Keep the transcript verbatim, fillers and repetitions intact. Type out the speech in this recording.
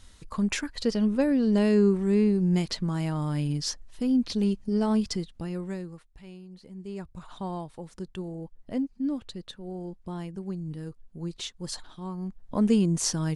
A contracted and very low room met my eyes, faintly lighted by a row of panes in the upper half of the door, and not at all by the window, which was hung on the inside